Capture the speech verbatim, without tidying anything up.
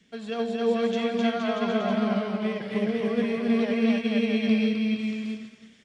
زوجناهم بحور